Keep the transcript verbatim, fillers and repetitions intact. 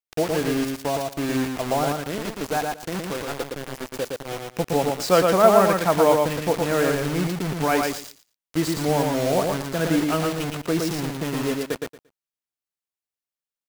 important it is for us to align in, because that simply underpins successful performance. So today I wanted to cover off an important area. We need to embrace this more and more, and it's going to be only increasing in terms of the expectation.